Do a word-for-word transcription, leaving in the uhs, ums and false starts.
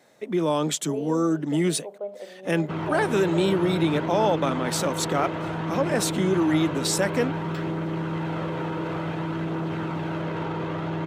It belongs to Word Music. And rather than me reading it all by myself, Scott, I'll ask you to read the second